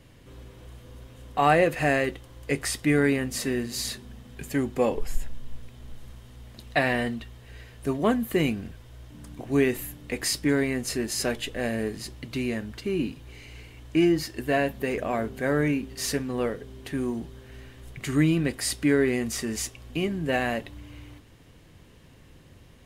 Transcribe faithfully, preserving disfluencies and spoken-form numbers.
I have had experiences through both. And the one thing with experiences such as D M T is that they are very similar to dream experiences in that